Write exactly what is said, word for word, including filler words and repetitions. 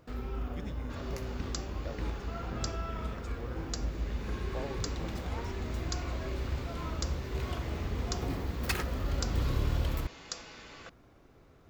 You can use L eight to follow the points.